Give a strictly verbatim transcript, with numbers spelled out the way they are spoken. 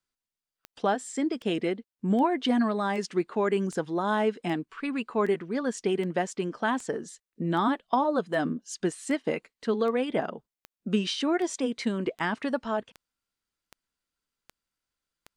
plus syndicated, more generalized recordings of live and pre-recorded real estate investing classes, not all of them specific to Laredo. Be sure to stay tuned after the podcast.